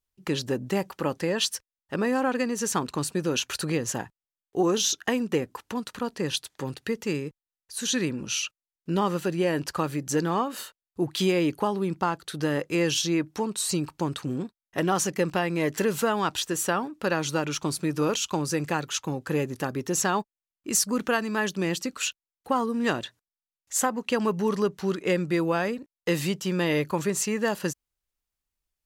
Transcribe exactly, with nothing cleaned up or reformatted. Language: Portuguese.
da D E C Proteste, a maior organização de consumidores portuguesa. Hoje, em D E C ponto proteste ponto pt, sugerimos nova variante covid dezanove, o que é e qual o impacto da E G ponto cinco ponto um, a nossa campanha Travão à Prestação para ajudar os consumidores com os encargos com o crédito à habitação e seguro para animais domésticos, qual o melhor? Sabe o que é uma burla por M B W A I? A vítima é convencida a fazer